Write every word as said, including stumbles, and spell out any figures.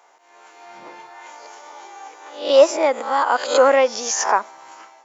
песня два актера диска